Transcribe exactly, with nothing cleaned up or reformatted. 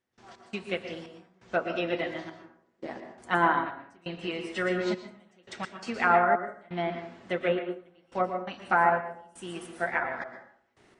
two fifty, but we gave it in yeah. um, to be infused. Duration is going to take twenty-two hours, and then the rate is going to be four point five cc's per hour.